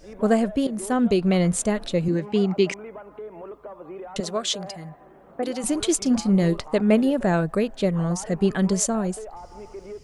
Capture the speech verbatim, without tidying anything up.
Well, there have been some big men in stature who have been big as Washington. But it is interesting to note that many of our great generals have been undersized.